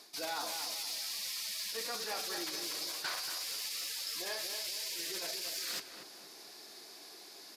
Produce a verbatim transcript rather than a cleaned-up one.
out. It comes out pretty good. Next, you're gonna